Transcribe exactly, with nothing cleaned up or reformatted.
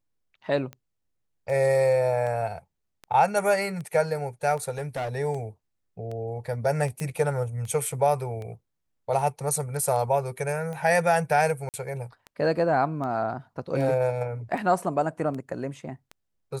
حلو. آه قعدنا بقى ايه نتكلم وبتاع، وسلمت عليه و... وكان بقالنا كتير كده ما بنشوفش بعض و... ولا حتى مثلا بنسأل على بعض وكده، يعني الحياة بقى انت عارف ومشاغلها. كده كده يا عم، انت تقول لي. آه احنا اصلا بقالنا كتير ما بنتكلمش يعني.